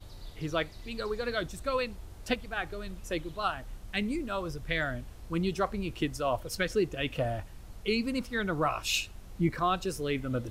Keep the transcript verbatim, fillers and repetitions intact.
He's like, Bingo, we gotta go. Just go in, take your bag, go in, say goodbye. And you know, as a parent, when you're dropping your kids off, especially at daycare, even if you're in a rush, you can't just leave them at the